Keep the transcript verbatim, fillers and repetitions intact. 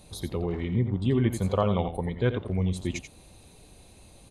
світової війни будівлі Центрального комітету комуністичної